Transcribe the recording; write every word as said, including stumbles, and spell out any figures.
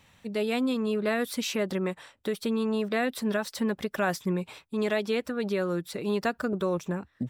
И даяния не являются щедрыми, то есть они не являются нравственно прекрасными, и не ради этого делаются, и не так, как должно.